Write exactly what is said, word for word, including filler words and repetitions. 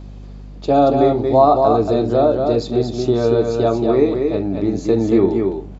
Chan Meng Wah Alexander, Jasmine Ser Xiang Wei and Vincent Leow.